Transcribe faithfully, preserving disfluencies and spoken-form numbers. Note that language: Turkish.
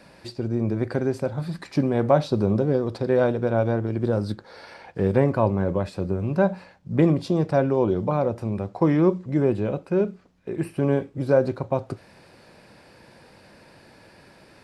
Piştirdiğinde ve karidesler hafif küçülmeye başladığında ve o tereyağıyla beraber böyle birazcık e, renk almaya başladığında benim için yeterli oluyor. Baharatını da koyup güvece atıp e, üstünü güzelce kapattık.